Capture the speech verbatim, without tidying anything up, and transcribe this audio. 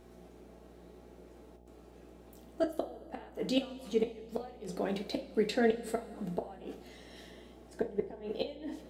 Let's follow the path that deoxygenated blood is going to take, returning from the body. It's going to be coming in